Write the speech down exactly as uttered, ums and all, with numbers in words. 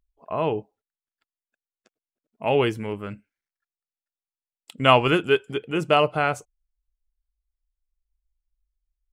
Oh. Always moving. No, but th th this battle pass